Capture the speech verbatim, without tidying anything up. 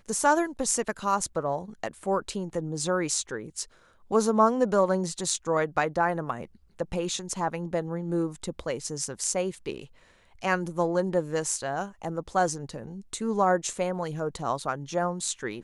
The Southern Pacific Hospital at fourteenth and Missouri Streets was among the buildings destroyed by dynamite, the patients having been removed to places of safety, and the Linda Vista and the Pleasanton, two large family hotels on Jones Street,